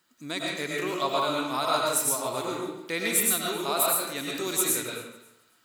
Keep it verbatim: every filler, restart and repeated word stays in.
ಮೆಕ್ ಎನ್ರೋ ಅವರನ್ನು ಆರಾಧಿಸುವ ಅವರು ಟೆನಿಸ್ನಲ್ಲೂ ಆಸಕ್ತಿಯನ್ನು ತೋರಿಸಿದರು.